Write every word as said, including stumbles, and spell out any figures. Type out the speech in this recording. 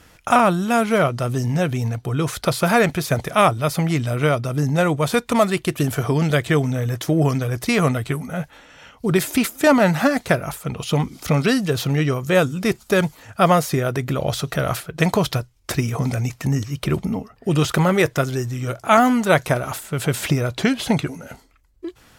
Alla röda viner vinner på att lufta. Så här är en present till alla som gillar röda viner, oavsett om man dricker ett vin för hundra kronor eller tvåhundra eller trehundra kronor. Och det fiffiga med den här karaffen då, som från Riedel, som ju gör väldigt eh, avancerade glas och karaffer, den kostar trehundranittionio kronor. Och då ska man veta att Riedel gör andra karaffer för flera tusen kronor.